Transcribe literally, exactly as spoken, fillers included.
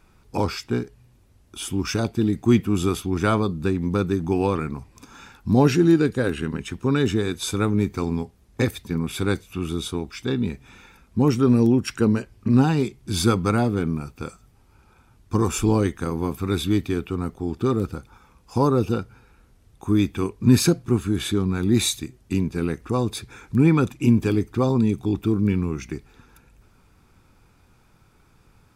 Още слушатели, които заслужават да им бъде говорено. Може ли да кажем, че понеже е сравнително ефтино средство за съобщение, може да налучкаме най-забравената прослойка в развитието на културата, хората, които не са професионалисти, интелектуалци, но имат интелектуални и културни нужди.